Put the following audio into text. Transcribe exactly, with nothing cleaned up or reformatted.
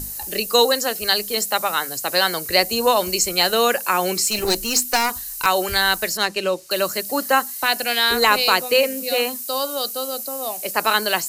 Rick Owens al final, ¿quién está pagando? Está pagando a un creativo, a un diseñador, a un siluetista, a una persona que lo, que lo ejecuta, patronaje, la patente, todo, todo, todo. Está pagando las